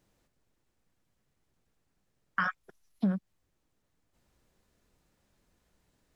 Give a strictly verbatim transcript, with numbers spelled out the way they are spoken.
아, 응.